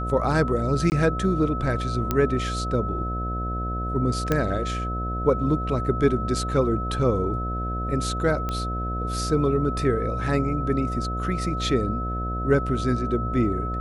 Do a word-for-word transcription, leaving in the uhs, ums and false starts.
For eyebrows, he had two little patches of reddish stubble. For mustache, what looked like a bit of discolored tow, and scraps of similar material hanging beneath his creasy chin represented a beard.